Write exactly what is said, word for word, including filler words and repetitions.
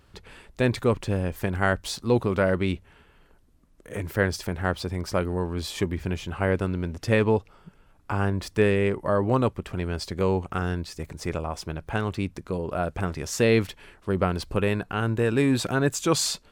Then to go up to Finn Harps, local derby. In fairness to Finn Harps, I think Sligo Rovers should be finishing higher than them in the table. And they are one up with twenty minutes to go, and they concede a last minute penalty. The goal uh, penalty is saved, rebound is put in, and they lose. And it's just